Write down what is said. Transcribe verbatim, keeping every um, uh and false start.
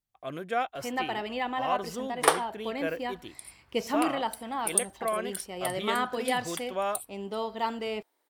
agenda para venir a Málaga a presentar esta ponencia que está muy relacionada con nuestra provincia y además apoyarse en dos grandes